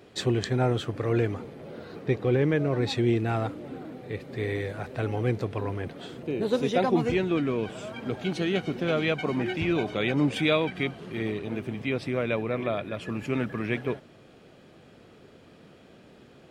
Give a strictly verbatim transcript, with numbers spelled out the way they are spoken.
Solucionaron su problema. De Coleme no recibí nada, este, hasta el momento por lo menos. Nosotros ¿Se están cumpliendo de... los, los quince días que usted había prometido, o que había anunciado que eh, en definitiva se iba a elaborar la, la solución del proyecto?